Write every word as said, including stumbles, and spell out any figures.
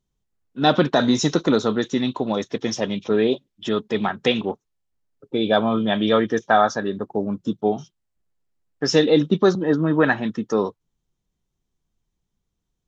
No, pero también siento que los hombres tienen como este pensamiento de yo te mantengo. Porque digamos, mi amiga ahorita estaba saliendo con un tipo, pues el, el tipo es, es muy buena gente y todo,